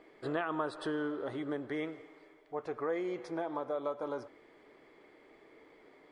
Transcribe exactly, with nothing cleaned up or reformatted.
ni'mas to a human being. What a great ni'mah that Allah Ta'ala has